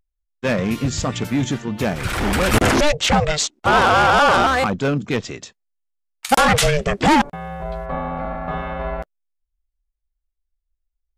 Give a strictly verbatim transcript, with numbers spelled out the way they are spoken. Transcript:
Today is such a beautiful day. The weather is Chungus. I, I don't get it.